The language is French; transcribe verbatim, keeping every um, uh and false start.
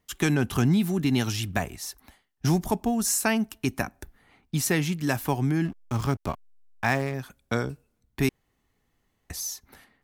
que notre niveau d'énergie baisse. Je vous propose cinq étapes. Il s'agit de la formule repas. R E P S.